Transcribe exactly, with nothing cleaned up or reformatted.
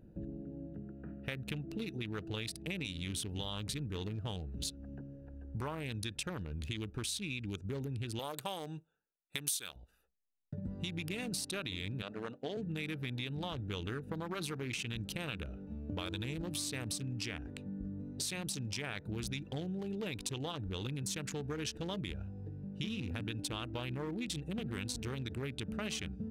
had completely replaced any use of logs in building homes. Brian determined he would proceed with building his log home himself. He began studying under an old native Indian log builder from a reservation in Canada by the name of Samson Jack. Samson Jack was the only link to log building in central British Columbia. He had been taught by Norwegian immigrants during the Great Depression